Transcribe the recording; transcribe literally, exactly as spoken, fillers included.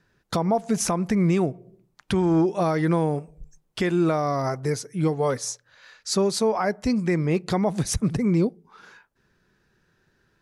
come up with something new to, uh, you know, kill uh, this your voice. So, so I think they may come up with something new.